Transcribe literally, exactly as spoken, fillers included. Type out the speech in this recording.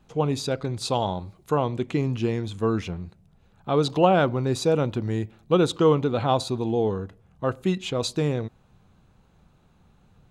twenty-second Psalm, from the King James Version. I was glad when they said unto me, Let us go into the house of the Lord. Our feet shall stand